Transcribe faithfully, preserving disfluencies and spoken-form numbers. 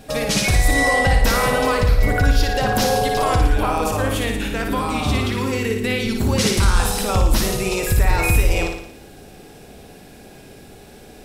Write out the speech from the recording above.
See me roll that dynamite, prickly shit that porcupine. Pop prescriptions, that funky shit, you hit it, then you quit it. Eyes closed, Indian style sitting.